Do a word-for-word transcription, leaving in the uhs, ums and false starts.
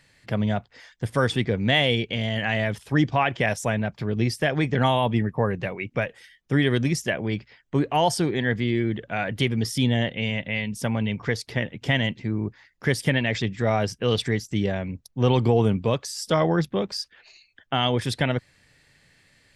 coming up the first week of May, and I have three podcasts lined up to release that week. They're not all being recorded that week, but three to release that week. But we also interviewed uh, David Messina and, and someone named Chris Ken- Kennett, who Chris Kennett actually draws, illustrates the um, Little Golden Books, Star Wars books, uh, which was kind of a